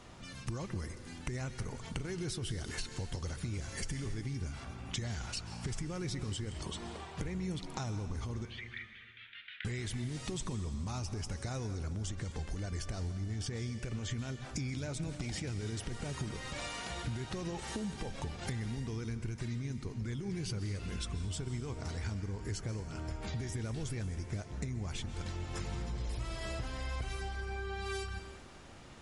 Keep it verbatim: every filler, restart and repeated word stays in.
Broadway, teatro, redes sociales, fotografía, estilos de vida, jazz, festivales y conciertos, premios a lo mejor del cine. Tres minutos con lo más destacado de la música popular estadounidense e internacional y las noticias del espectáculo. De todo un poco en el mundo del entretenimiento, de lunes a viernes con un servidor, Alejandro Escalona, desde La Voz de América en Washington.